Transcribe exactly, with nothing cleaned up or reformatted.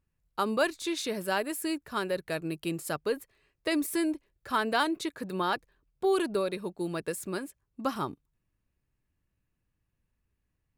امبر چہِ شہزادِ سۭتۍ خانٛدر کرنہٕ کِنۍ سپٕژ تٔمۍ سٕنٛدۍ خانٛدانچہِ خدمات پوٗرٕ دورِ حکوٗمتَس منٛز بحم۔